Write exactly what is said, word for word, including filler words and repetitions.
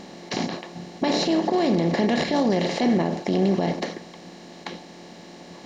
Mae lliw gwyn yn cynrychioli'r themâu ddiniwed.